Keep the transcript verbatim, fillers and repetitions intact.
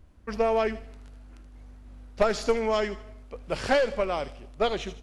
دا وایو تاسو ته وایو د خیر په لار کې دغه